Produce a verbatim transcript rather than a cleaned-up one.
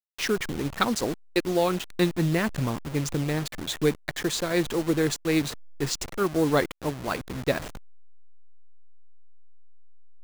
church meeting council, it launched an anathema against the masters who had exercised over their slaves this terrible right of life and death.